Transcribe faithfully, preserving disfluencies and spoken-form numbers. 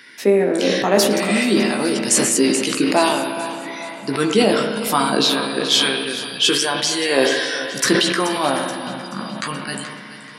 fait euh, par la suite. Quoi. Oui, euh, oui bah ça c'est quelque part euh, de bonne guerre. Enfin, je, je, je faisais un billet euh, très piquant, euh, pour ne pas dire.